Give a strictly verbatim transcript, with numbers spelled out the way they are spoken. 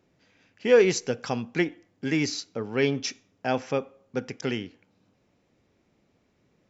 Here is the complete list arranged alphabetically.